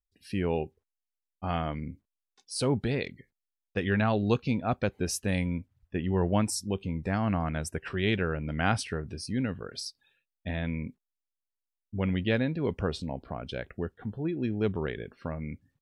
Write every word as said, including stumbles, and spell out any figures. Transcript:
feel um, so big that you're now looking up at this thing that you were once looking down on as the creator and the master of this universe. And when we get into a personal project, we're completely liberated from